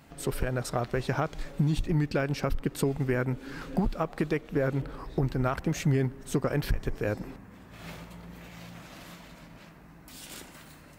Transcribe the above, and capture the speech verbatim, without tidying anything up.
sofern das Rad welche hat, nicht in Mitleidenschaft gezogen werden, gut abgedeckt werden und nach dem Schmieren sogar entfettet werden.